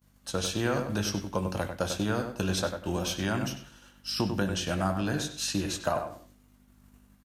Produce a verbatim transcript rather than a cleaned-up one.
Cessió de subcontractació de les actuacions subvencionables si escau.